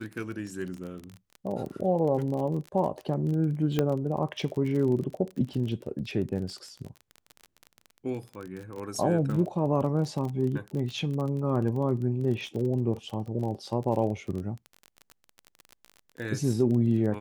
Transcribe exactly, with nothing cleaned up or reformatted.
Kalır izleriz abi. Tamam, oradan da abi pat kendini Düzce'den beri Akçakoca'ya vurduk. Hop ikinci ta- şey deniz kısmı. Oh aga orası Ama evet bu tamam. kadar mesafeye Heh. gitmek için ben galiba günde işte on dört saat on altı saat araba süreceğim. Siz de Evet. uyuyacak.